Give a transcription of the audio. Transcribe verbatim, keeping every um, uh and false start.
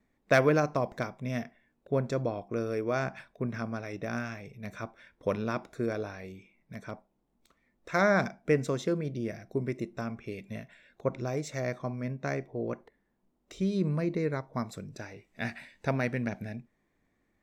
แต่เวลาตอบกลับเนี่ยควรจะบอกเลยว่าคุณทำอะไรได้นะครับผลลัพธ์คืออะไรนะครับถ้าเป็นโซเชียลมีเดียคุณไปติดตามเพจเนี่ยกดไลค์แชร์คอมเมนต์ใต้โพสต์ที่ไม่ได้รับความสนใจอ่ะทำไมเป็นแบบนั้น